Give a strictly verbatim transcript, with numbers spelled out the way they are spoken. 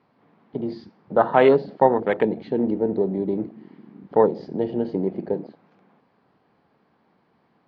It is the highest form of recognition given to a building for its national significance.